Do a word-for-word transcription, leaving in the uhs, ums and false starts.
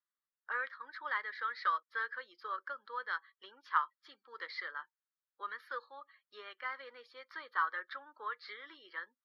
而腾出来的双手则可以做更多的灵巧进步的事了。我们似乎也该为那些最早的中国直立人